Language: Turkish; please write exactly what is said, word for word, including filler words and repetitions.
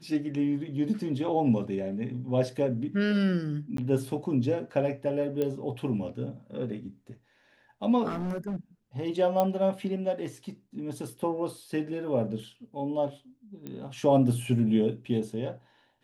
şekilde yürü- yürütünce olmadı yani. Başka bir Hmm, de sokunca karakterler biraz oturmadı. Öyle gitti. Ama anladım. heyecanlandıran filmler eski mesela Star Wars serileri vardır. Onlar e, şu anda sürülüyor piyasaya.